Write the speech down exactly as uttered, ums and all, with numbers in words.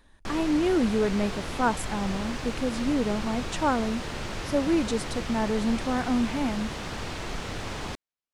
I knew you would make a fuss, Elmer, because you don't like Charlie, so we just took matters into our own hands.